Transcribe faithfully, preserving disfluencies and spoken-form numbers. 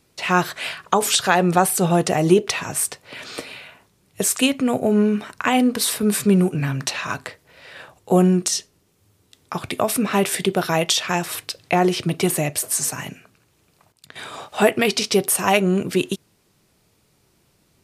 Tag aufschreiben, was du heute erlebt hast. Es geht nur um ein bis fünf Minuten am Tag. Und auch die Offenheit für die Bereitschaft, ehrlich mit dir selbst zu sein. Heute möchte ich dir zeigen, wie ich